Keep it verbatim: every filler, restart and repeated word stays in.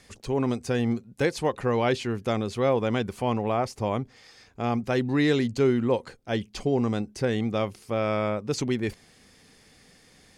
tournament team. That's what Croatia have done as well. They made the final last time. Um, they really do look a tournament team. They've uh, this will be their